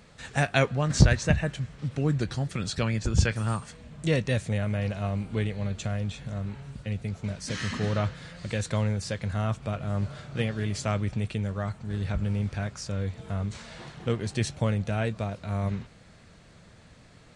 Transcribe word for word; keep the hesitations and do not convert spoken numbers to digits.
At, at one stage, that had to buoy the confidence going into the second half. Yeah, definitely. I mean, um, we didn't want to change um, anything from that second quarter, I guess, going into the second half. But um, I think it really started with Nick in the ruck, really having an impact. So, um, look, it was a disappointing day, but... Um,